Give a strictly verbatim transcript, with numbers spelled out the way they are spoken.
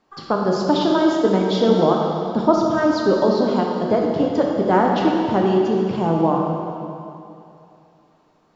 From the specialized dementia ward, the hospice will also have a dedicated pediatric palliative care ward.